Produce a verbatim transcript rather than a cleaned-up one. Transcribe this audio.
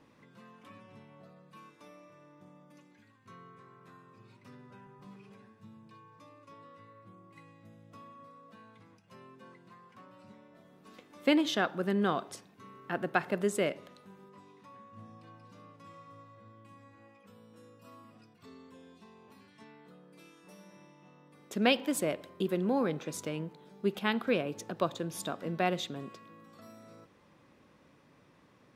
Finish up with a knot at the back of the zip. To make the zip even more interesting, we can create a bottom stop embellishment.